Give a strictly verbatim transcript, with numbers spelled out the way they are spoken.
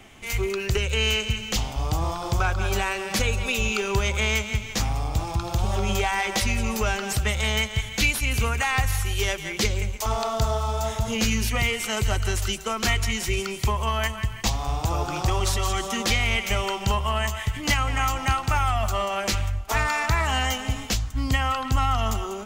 Full day, Babylon take me away. Carry I to one spare. This is what I see every day. Use razor, cut the stick of matches in four. But we don't sure to get no more. No, no, no more. I, no more.